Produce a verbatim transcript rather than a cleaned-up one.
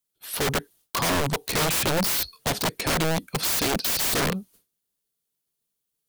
for the convocations of the Academy of Saint Cecilia.